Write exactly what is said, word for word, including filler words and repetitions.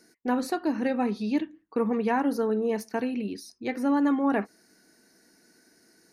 На високих гривах гір кругом яру зеленіє старий ліс, як зелене море.